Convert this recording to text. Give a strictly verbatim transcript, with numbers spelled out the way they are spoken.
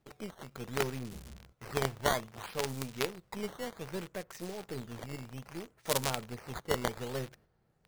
Este Cariorinho, do Vale de São Miguel, começou a fazer taximoto em dois mil e vinte e um, formado em sistemas elétricos